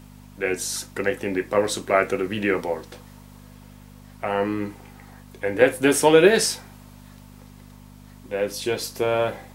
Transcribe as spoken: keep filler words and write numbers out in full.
that's connecting the power supply to the video board. Um, and that's, that's all it is. That's just uh,